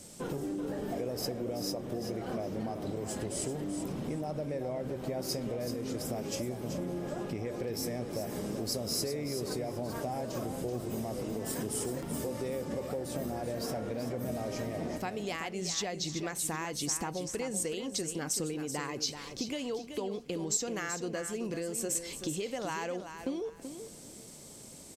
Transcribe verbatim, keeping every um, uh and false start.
pela segurança pública do Mato Grosso do Sul, e nada melhor do que a Assembleia Legislativa, que representa os anseios e a vontade do povo do Mato Grosso do Sul, poder proporcionar essa grande homenagem a ele. Familiares de Adib Massad estavam presentes na solenidade, que ganhou o tom emocionado das lembranças que revelaram um